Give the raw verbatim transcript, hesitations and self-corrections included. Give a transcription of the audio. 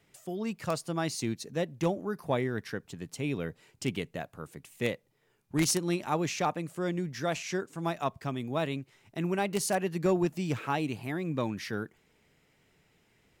fully customized suits that don't require a trip to the tailor to get that perfect fit. Recently, I was shopping for a new dress shirt for my upcoming wedding, and when I decided to go with the Hyde herringbone shirt,